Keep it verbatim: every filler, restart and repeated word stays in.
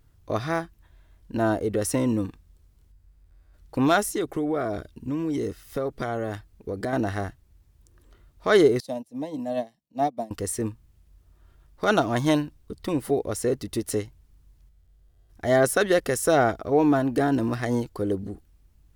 ɔha na aduasa enum. Kumasi yɛ kurow a no mu yɛ fɛw paara wɔ Ghana ha. Hɔ yɛ Esuantema nyinara n'aban kɛse mu. Hɔ na ɔhen Otumfo Osei Tutu te. Ayaresabea kɛse a ɔwɔ man Ghana mu ha nye Korle Bu.